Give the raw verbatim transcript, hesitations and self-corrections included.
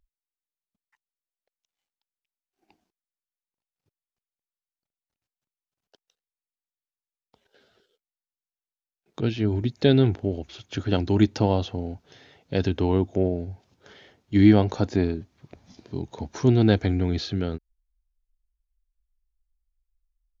그지, 우리 때는 뭐 없었지. 그냥 놀이터 가서 애들 놀고, 유희왕 카드, 뭐, 그 푸른 눈의 백룡 있으면